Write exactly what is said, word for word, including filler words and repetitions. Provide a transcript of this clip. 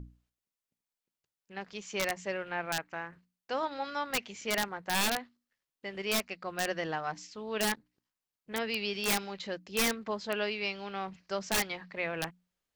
No quisiera ser una rata. Todo el mundo me quisiera matar. Tendría que comer de la basura. No viviría mucho tiempo. Solo viven unos dos años, creo. La...